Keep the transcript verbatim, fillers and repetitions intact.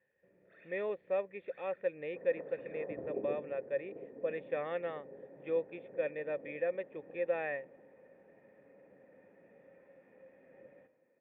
में ओह् सब किश हासल नेईं करी सकने दी संभावना करी परेशान आं। जो किश करने दा बीड़ा में चुक्के दा ऐ।